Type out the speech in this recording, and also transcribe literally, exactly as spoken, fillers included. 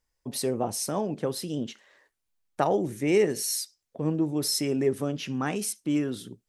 observação, que é o seguinte: talvez quando você levante mais peso